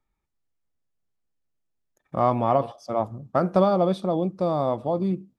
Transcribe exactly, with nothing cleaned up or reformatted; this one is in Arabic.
اه ما اعرفش الصراحه. فانت بقى يا باشا لو انت فاضي،